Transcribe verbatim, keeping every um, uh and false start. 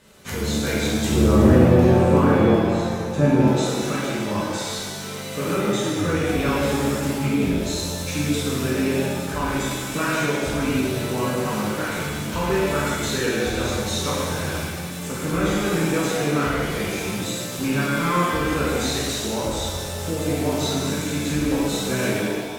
For the space between our range of five watts, ten watts and twenty watts. For those who crave the ultimate convenience, choose from linear, comic, flash or three in one color pattern. Hobbit Plasma Series doesn't stop there. For commercial and industrial applications, we have powerful thirty-six watts, forty watts and fifty-two watts available.